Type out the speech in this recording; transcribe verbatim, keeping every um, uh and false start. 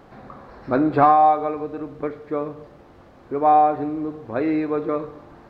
वंशाकल्पतरुभ्यश्च कृपासिन्धुभ्यैव च